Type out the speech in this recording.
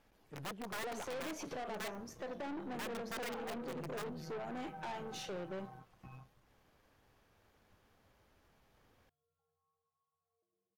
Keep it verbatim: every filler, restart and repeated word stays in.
La sede si trova ad Amsterdam, mentre lo stabilimento di produzione ha Enschede.